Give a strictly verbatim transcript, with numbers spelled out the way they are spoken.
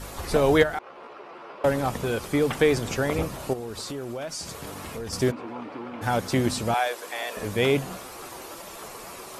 So we are starting off the field phase of training for SERE West, where the students are going to learn how to survive and evade